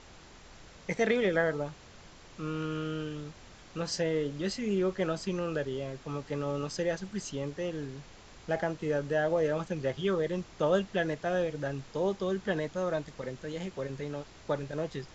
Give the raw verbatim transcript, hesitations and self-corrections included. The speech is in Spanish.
Es terrible, la verdad. Mm, no sé, yo sí digo que no se inundaría, como que no, no sería suficiente el- la cantidad de agua, digamos, tendría que llover en todo el planeta de verdad, en todo, todo el planeta durante cuarenta días y cuarenta y no- cuarenta noches.